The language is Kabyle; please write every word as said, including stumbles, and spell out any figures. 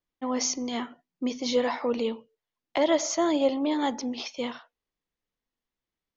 Nnan wass-nni mi tejreḥ ul-iw: ar ass-a yal mi ad d-mmektiɣ.